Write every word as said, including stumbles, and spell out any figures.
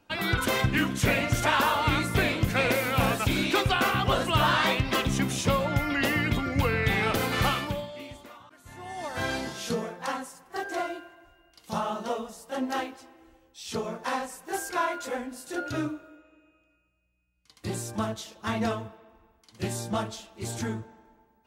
You've changed how you think, cause I was blind, but you've shown me the way. Sure, sure as the day follows the night, sure as the sky turns to blue. This much I know, this much is true.